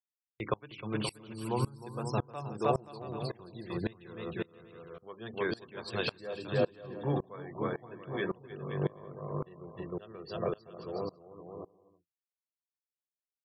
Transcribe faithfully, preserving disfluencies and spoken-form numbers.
Et qu'en fait, je me demande si c'est pas sympa, en dehors, on se dit, mais mec, on voit bien que c'est le personnage idéal, idéal, beau, quoi, et quoi, et tout, et donc, et donc, et donc, et donc,